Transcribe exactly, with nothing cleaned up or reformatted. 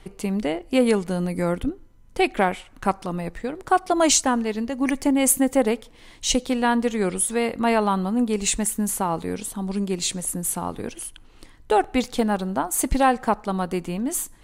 ettiğimde yayıldığını gördüm. Tekrar katlama yapıyorum. Katlama işlemlerinde gluteni esneterek şekillendiriyoruz ve mayalanmanın gelişmesini sağlıyoruz. Hamurun gelişmesini sağlıyoruz. Dört bir kenarından spiral katlama dediğimiz